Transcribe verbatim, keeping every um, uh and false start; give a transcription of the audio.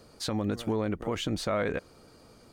someone that's willing to push them. So